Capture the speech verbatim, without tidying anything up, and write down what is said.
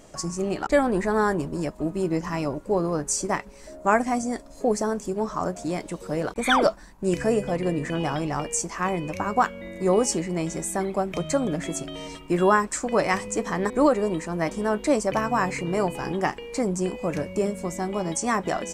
心心理了。这种女生呢，你们也不必对她有过多的期待，玩得开心，互相提供好的体验就可以了。第三个，你可以和这个女生聊一聊其他人的八卦，尤其是那些三观不正的事情，比如啊出轨啊、接盘呢。如果这个女生在听到这些八卦时没有反感、震惊或者颠覆三观的惊讶表